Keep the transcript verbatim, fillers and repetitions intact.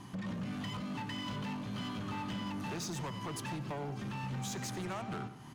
This is what puts people six feet under.